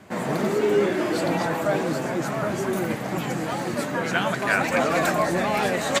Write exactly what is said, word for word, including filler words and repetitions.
So my friend is vice president of the company.